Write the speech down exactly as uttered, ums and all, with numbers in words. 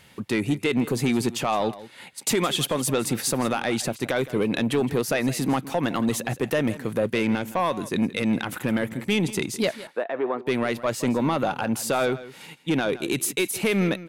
do. He didn't because he was a child. It's too much responsibility for someone of that age to have to go through. And, and Jordan Peele's saying, this is my comment on this epidemic of there being no fathers in, in African-American communities. Yep. That everyone's being raised by a single mother. And so, you know, it's it's him